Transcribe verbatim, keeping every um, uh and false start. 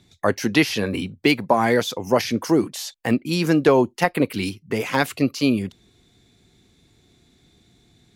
are traditionally big buyers of Russian crudes, and even though technically they have continued